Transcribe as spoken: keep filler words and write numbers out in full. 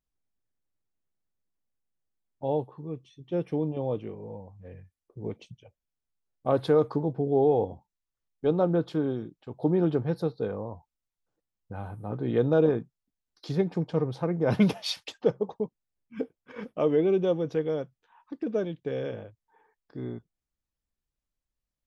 어, 그거 진짜 좋은 영화죠. 예, 그거 진짜. 아, 제가 그거 보고 몇 날 며칠 저 고민을 좀 했었어요. 야, 나도 옛날에 기생충처럼 사는 게 아닌가 싶기도 하고. 아, 왜 그러냐면 제가 학교 다닐 때 그